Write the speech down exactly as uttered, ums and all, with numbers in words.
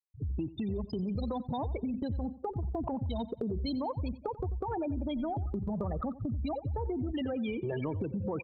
C'est sûr, chez Maisons d'Enfance, ils te font cent pour cent confiance et le paiement, c'est cent pour cent à la livraison. Et pendant la construction, pas de double loyer. L'agence la plus proche.